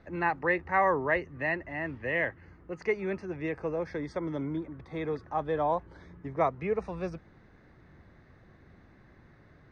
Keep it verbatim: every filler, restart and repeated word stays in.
and that brake power right then and there. Let's get you into the vehicle though, show you some of the meat and potatoes of it all. You've got beautiful visibility.